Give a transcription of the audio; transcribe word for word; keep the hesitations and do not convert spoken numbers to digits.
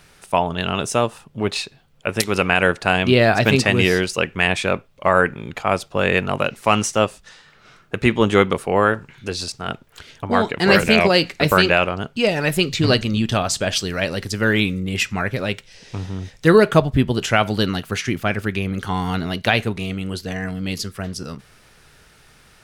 fallen in on itself, which I think was a matter of time. Yeah, it's been I think ten with... years, like mashup art and cosplay and all that fun stuff that people enjoyed before. There's just not a market well, and for I it think, now. Like, I burned think, out on it. Yeah, and I think, too, mm-hmm. like in Utah especially, right? Like, it's a very niche market. Like, mm-hmm. there were a couple people that traveled in, like, for Street Fighter for Gaming Con, and, like, Geico Gaming was there, and we made some friends of them.